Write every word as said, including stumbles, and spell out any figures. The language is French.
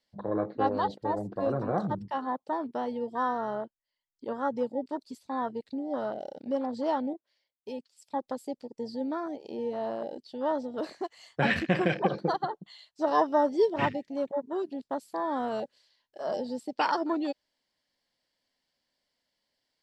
Donc voilà, Bah, moi, pour, je pour pense en que parler, dans là. trente quarante ans, bah, il y aura, euh, il y aura des robots qui seront avec nous, euh, mélangés à nous, et qui se feront passer pour des humains. Et euh, tu vois, genre, un truc comme ça. Genre, on va vivre avec les robots d'une façon, euh, euh, je sais pas, harmonieuse.